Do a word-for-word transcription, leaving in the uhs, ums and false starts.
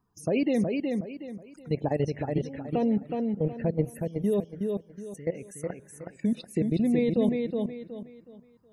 Seide, Seide, eine kleine, eine kleine Kante dann und kann jetzt hier, hier sehr exakt fünfzehn Millimeter